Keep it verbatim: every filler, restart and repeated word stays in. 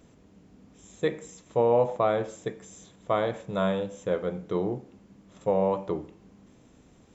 six four five six five nine seven two four two